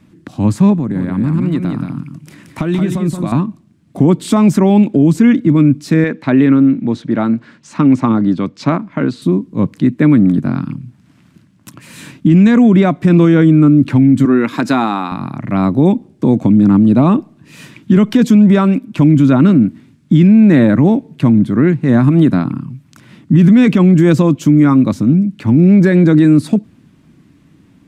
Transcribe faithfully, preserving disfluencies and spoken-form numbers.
벗어버려야만 합니다. 달리기 선수가 고추장스러운 옷을 입은 채 달리는 모습이란 상상하기조차 할 수 없기 때문입니다. 인내로 우리 앞에 놓여있는 경주를 하자라고 또 권면합니다. 이렇게 준비한 경주자는 인내로 경주를 해야 합니다. 믿음의 경주에서 중요한 것은 경쟁적인 속